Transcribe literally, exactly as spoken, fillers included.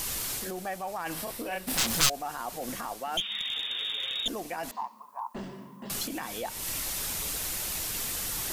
รู้ไหมเมื่อวานเพื่อนโทรมาหาผมถามว่าโรงงานของมึงอะที่ไหนอะ